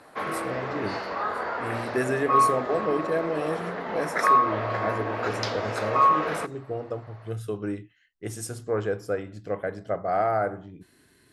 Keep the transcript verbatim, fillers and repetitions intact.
Isso é direito. E desejo a você uma boa noite e amanhã a gente conversa sobre mais alguma coisa interessante e você me conta um pouquinho sobre esses seus projetos aí de trocar de trabalho, de